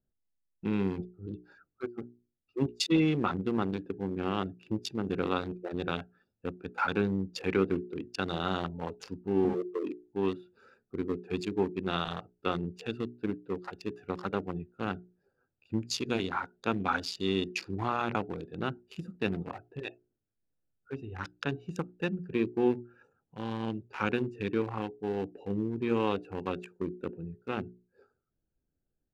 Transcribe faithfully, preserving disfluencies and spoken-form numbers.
음. 그 그래서 김치만두 만들 때 보면 김치만 들어가는 게 아니라 옆에 다른 재료들도 있잖아. 뭐 두부도 있고 그리고 돼지고기나 어떤 채소들도 같이 들어가다 보니까 김치가 약간 맛이 중화라고 해야 되나? 희석되는 것 같아. 그래서 약간 희석된 그리고 어 다른 재료하고 버무려져 가지고 있다 보니까